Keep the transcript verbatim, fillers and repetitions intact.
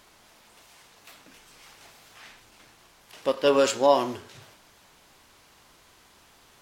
But there was one